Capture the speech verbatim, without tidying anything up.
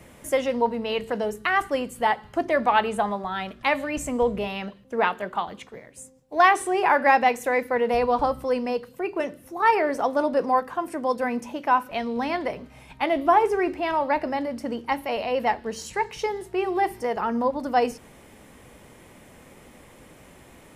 Decision will be made for those athletes that put their bodies on the line every single game throughout their college careers. Lastly, our grab bag story for today will hopefully make frequent flyers a little bit more comfortable during takeoff and landing. An advisory panel recommended to the F A A that restrictions be lifted on mobile device